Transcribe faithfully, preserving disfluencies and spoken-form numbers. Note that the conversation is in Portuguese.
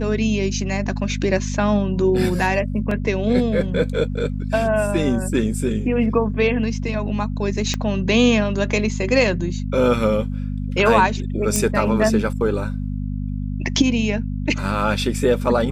teorias, né, da conspiração do, da Área cinquenta e um. uh, sim, sim, sim. Que os governos têm alguma coisa escondendo, aqueles segredos. Aham. Uhum. Eu Ai, acho que você tava, ainda... você já foi lá? Queria. Ah, achei que você ia falar